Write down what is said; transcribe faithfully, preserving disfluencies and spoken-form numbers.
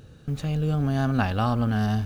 มันใช่เรื่องไหมมันหลายรอบแล้วนะ